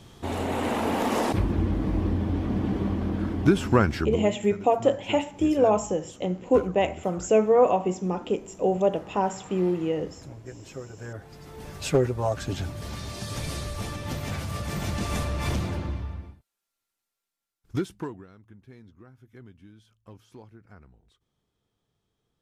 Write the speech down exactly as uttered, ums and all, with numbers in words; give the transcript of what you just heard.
This rancher it has reported hefty losses and pulled back from several of its markets over the past few years. I'm getting short of air, short of oxygen. This program contains graphic images of slaughtered animals.